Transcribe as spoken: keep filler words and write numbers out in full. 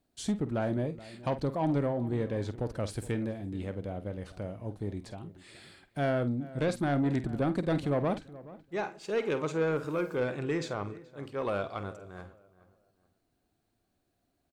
super blij mee. Helpt ook anderen om weer deze podcast te vinden en die hebben daar wellicht uh, ook weer iets aan. Um, rest mij om jullie te bedanken. Dankjewel Bart. Ja, zeker. Het was weer leuk uh, en leerzaam. Dankjewel uh, Arnoud en uh,